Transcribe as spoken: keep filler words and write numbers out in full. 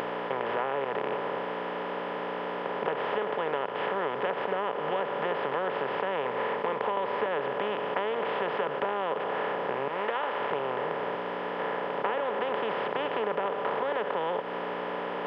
anxiety. That's simply not true. That's not what this verse is saying. When Paul says, be anxious about nothing, I don't think he's speaking about clinical